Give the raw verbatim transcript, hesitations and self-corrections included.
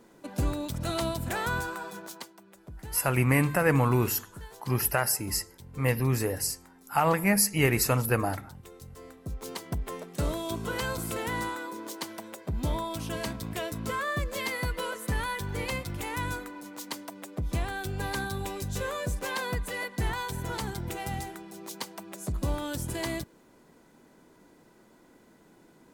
S'alimenta de mol·luscs, crustacis, meduses, algues i eriçons de mar.